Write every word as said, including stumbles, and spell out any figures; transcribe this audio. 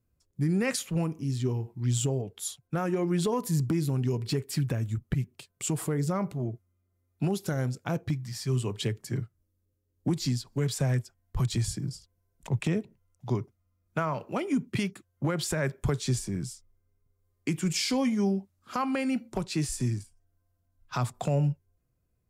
The next one is your results. Now, your result is based on the objective that you pick. So for example, most times I pick the sales objective, which is website purchases. Okay, good. Now, when you pick website purchases, it would show you how many purchases have come